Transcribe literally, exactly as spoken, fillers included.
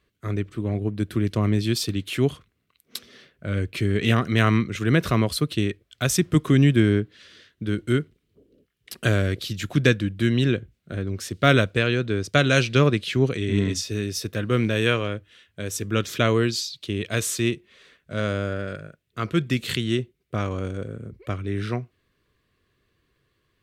un des plus grands groupes de tous les temps à mes yeux, c'est les Cure. Euh, que, et un, mais un, je voulais mettre un morceau qui est assez peu connu de, de eux, euh, qui du coup date de deux mille. Euh, donc c'est pas la période, c'est pas l'âge d'or des Cure. Et, mmh. c'est, cet album d'ailleurs, euh, c'est Blood Flowers, qui est assez euh, un peu décrié par, euh, par les gens.